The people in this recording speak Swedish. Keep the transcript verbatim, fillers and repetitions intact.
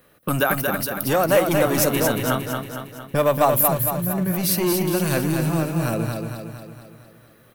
Under akten? Ja, nej, innan vi satt igång. Jag bara, varför? Men vi säger illa det här, vi vill höra det här.